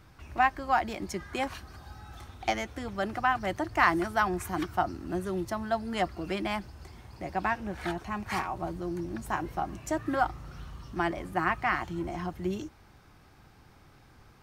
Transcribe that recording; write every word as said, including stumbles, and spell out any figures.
Các bác cứ gọi điện trực tiếp, em sẽ tư vấn các bác về tất cả những dòng sản phẩm mà dùng trong nông nghiệp của bên em, để các bác được tham khảo và dùng những sản phẩm chất lượng mà lại giá cả thì lại hợp lý.